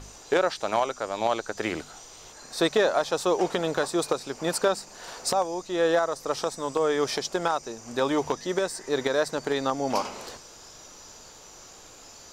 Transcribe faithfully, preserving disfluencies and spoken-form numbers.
ir aštuoniolika vienuolika trylika. Sveiki, aš esu ūkininkas Justas Lipnickas. Savo ūkyje Jaros trąšas naudoju jau šešti metai dėl jų kokybės ir geresnio prieinamumo.